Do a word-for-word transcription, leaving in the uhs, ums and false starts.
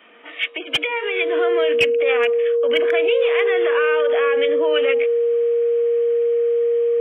بس بتعمل الهوم ورك بتاعك وبتخليني انا اللي اقعد اعمله لك.